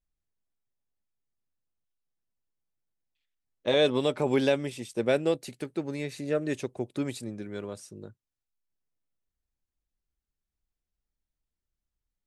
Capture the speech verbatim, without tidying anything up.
Evet, buna kabullenmiş işte. Ben de o TikTok'ta bunu yaşayacağım diye çok korktuğum için indirmiyorum aslında.